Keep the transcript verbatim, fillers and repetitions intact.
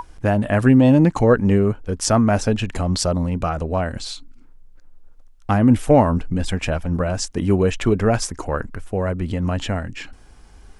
Then every man in the court knew that some message had come suddenly by the wires. "I am informed, Mister Chaffanbrass, that you wish to address the court before I begin my charge."